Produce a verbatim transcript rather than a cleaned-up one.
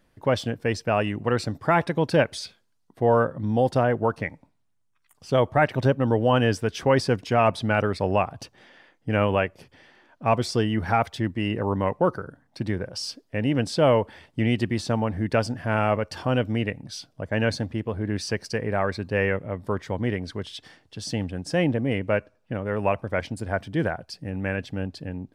the question at face value, what are some practical tips for multi-working? So practical tip number one is the choice of jobs matters a lot. You know, like obviously you have to be a remote worker to do this. And even so, you need to be someone who doesn't have a ton of meetings. Like I know some people who do six to eight hours a day of, of virtual meetings, which just seems insane to me. But, you know, there are a lot of professions that have to do that in management and